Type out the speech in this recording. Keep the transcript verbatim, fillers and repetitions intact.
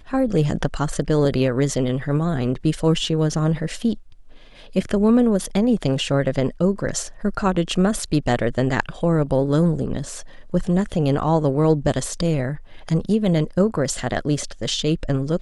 Hardly had the possibility arisen in her mind before she was on her feet. If the woman was anything short of an ogress, her cottage must be better than that horrible loneliness, with nothing in all the world but a stair, and even an ogress had at least the shape and look